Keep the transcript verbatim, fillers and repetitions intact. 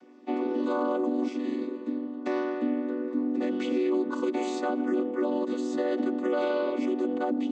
Pour allonger mes pieds au creux du sable blanc de cette plage de papier.